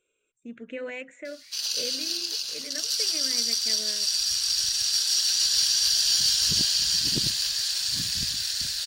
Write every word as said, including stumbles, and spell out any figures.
Sim, porque o Excel, ele, ele não tem mais aquela...